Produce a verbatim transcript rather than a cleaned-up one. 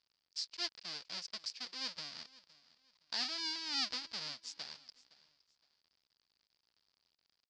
struck her as extraordinary. I don't know better than that.